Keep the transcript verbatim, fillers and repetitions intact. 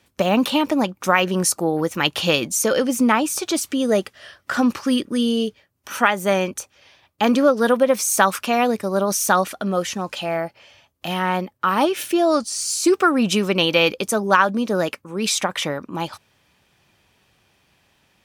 band camp and like driving school with my kids. So it was nice to just be like completely present and do a little bit of self-care, like a little self-emotional care. And I feel super rejuvenated. It's allowed me to like restructure my